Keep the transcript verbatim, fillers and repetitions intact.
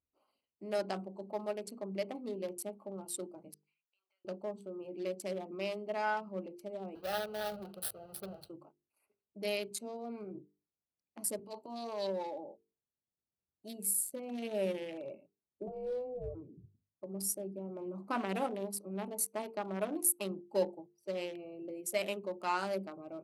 No, tampoco como leche completas ni leches con azúcares. Intento consumir leche de almendras o leche de avellanas o que sean sin azúcar. De hecho, mm, hace poco hice un, ¿cómo se llaman? Unos camarones, una receta de camarones en coco. Se le dice encocada de camarón.